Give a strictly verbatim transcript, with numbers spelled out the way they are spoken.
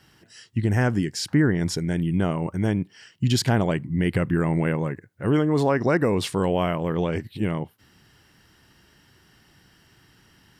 You can have the experience and then you know, and then you just kind of like make up your own way of like, everything was like Legos for a while, or like, you know,